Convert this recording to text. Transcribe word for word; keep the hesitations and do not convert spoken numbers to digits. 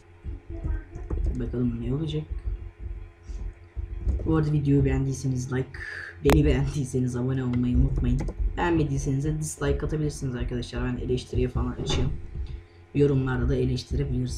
Bakalım ne olacak. Bu arada videoyu beğendiyseniz like, beni beğendiyseniz abone olmayı unutmayın. Beğenmediyseniz de dislike atabilirsiniz arkadaşlar. Ben eleştiriye falan açığım. Yorumlarda da eleştirebilirsiniz.